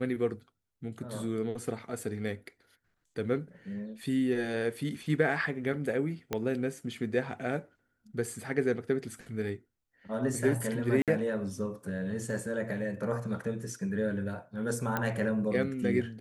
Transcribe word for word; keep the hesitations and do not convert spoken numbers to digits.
ماني برضه. ممكن اه. تزور مسرح اثر هناك. تمام. ماشي. في آه، في في بقى حاجه جامده قوي والله، الناس مش مديها حقها، بس حاجه زي مكتبه الاسكندريه. اه لسه مكتبه هكلمك اسكندريه عليها بالظبط، يعني لسه هسألك عليها، انت رحت مكتبة اسكندرية ولا لا؟ انا بسمع عنها كلام برضو جامده كتير. جدا.